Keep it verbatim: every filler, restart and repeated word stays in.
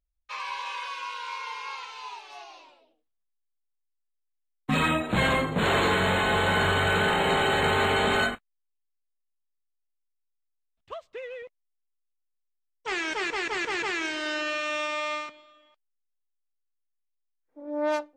Toasty!